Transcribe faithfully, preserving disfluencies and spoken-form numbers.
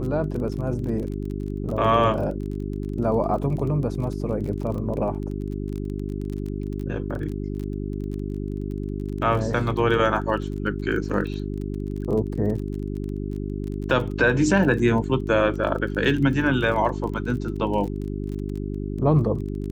كلها بتبقى اسمها سبير. لو اه لو وقعتهم كلهم بس اسمها سترايك، جبتها من مرة واحدة. عيب عليك. اه استنى ماشي دوري بقى، انا هحاول اشوف لك سؤال. اوكي. طب ده- دي سهلة، دي المفروض تع- تعرفها. ايه المدينة اللي معروفة بمدينة الضباب؟ لندن.